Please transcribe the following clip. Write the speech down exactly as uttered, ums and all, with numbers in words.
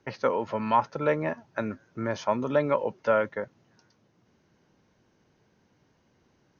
Echte overmartelingen en mishandelingen opduiken.